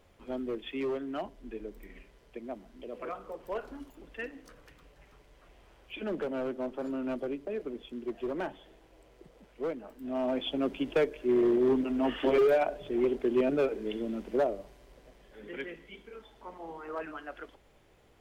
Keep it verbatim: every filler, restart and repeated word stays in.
dando el sí o el no de lo que tengamos. ¿Se van conformes ustedes? Yo nunca me voy conforme en una paritaria porque siempre quiero más. Bueno, no, eso no quita que uno no pueda seguir peleando desde algún otro lado. ¿Desde Cipros cómo evalúan la propuesta?